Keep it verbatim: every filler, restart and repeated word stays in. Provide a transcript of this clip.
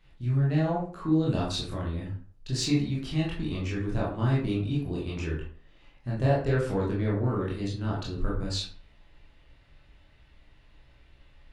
You are now cool enough, Sophronia, to see that you can't be injured without my being equally injured, and that therefore the mere word is not to the purpose.